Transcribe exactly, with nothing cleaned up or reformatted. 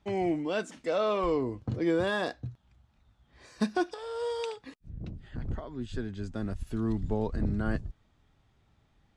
Boom, let's go. Look at that. I probably should have just done a through bolt and nut.